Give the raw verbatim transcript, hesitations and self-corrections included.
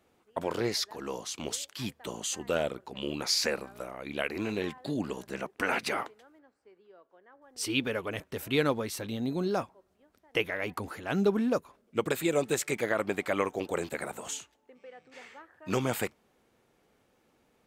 Aborrezco los mosquitos, sudar como una cerda y la arena en el culo de la playa. Sí, pero con este frío no podéis salir a ningún lado. Te cagáis congelando, pues loco. Lo prefiero antes que cagarme de calor con cuarenta grados. No me afecta.